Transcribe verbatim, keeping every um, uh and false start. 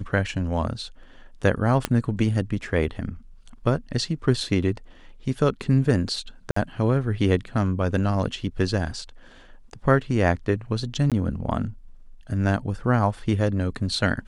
impression was that Ralph Nickleby had betrayed him, but as he proceeded, he felt convinced that, however he had come by the knowledge he possessed, the part he acted was a genuine one, and that with Ralph he had no concern.